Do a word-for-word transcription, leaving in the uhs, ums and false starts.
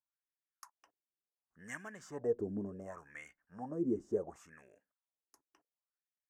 Nyama nĩ ciendetwo mũno nĩ arũme, mũno iria cia gũcinwo.